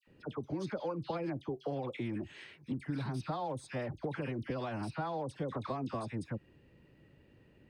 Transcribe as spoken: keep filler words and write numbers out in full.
kun se on painettu all in, niin kyllähän sä oot se pokerin pelaajana, sä oot se, joka kantaa siitä